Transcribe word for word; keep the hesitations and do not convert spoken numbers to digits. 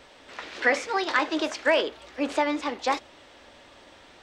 Personally, I think it's great. Grade sevens have just